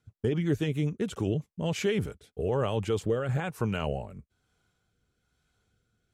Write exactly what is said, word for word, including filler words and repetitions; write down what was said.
Maybe you're thinking, it's cool, I'll shave it, or I'll just wear a hat from now on.